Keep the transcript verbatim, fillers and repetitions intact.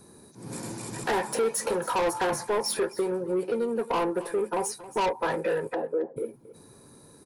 Acetates can cause asphalt stripping, weakening the bond between asphalt binder and bed ready.